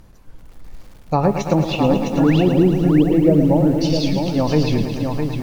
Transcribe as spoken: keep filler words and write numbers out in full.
Par extension, le mot désigne également le tissu qui en résulte.